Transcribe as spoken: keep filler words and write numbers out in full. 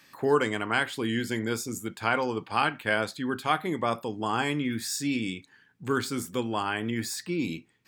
recording, and I'm actually using this as the title of the podcast, you were talking about the line you see versus the line you ski.